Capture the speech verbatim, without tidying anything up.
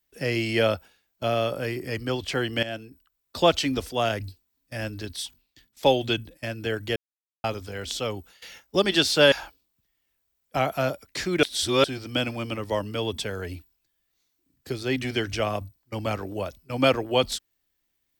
a uh, uh, a, a military man clutching the flag, and it's folded, and they're getting out of there. So let me just say, uh, uh, kudos to the men and women of our military, because they do their job no matter what, no matter what's